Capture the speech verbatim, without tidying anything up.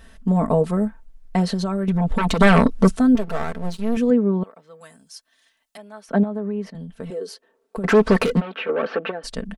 Moreover, as has already been pointed out, the thunder god was usually ruler of the winds, and thus another reason for his quadruplicate nature was suggested.